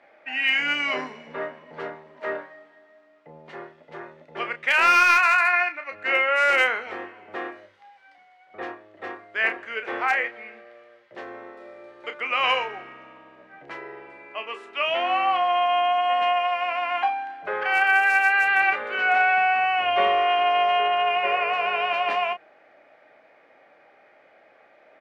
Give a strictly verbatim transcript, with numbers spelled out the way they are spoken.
You were the kind of a girl that could heighten the glow of a star.